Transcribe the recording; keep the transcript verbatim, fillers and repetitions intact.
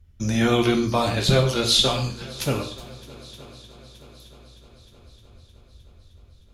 and the earldom by his eldest son, Philip.